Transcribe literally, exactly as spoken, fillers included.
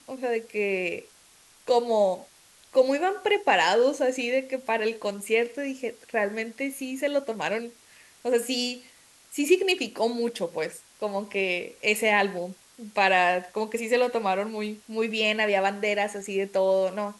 O sea, de que como, como iban preparados así de que para el concierto, dije, realmente sí se lo tomaron, o sea, sí, sí significó mucho, pues, como que ese álbum, para, como que sí se lo tomaron muy, muy bien, había banderas así de todo, ¿no?